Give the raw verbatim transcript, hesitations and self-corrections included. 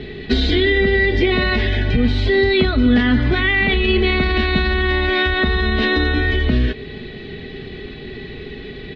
世界不是用来毁灭。